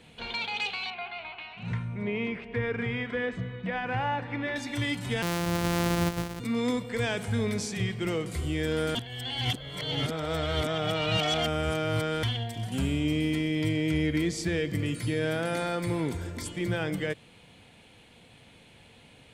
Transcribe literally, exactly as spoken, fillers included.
Νυχτερίδες κι αράχνες γλυκιά μου κρατούν συντροφιά. Γύρισε γλυκιά μου στην αγκαλιά.